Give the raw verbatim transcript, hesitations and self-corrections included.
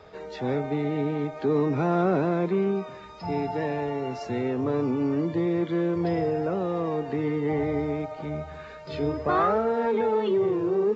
छवि तुम्हारी जैसे मंदिर में लो दिए की छुपा लो यूं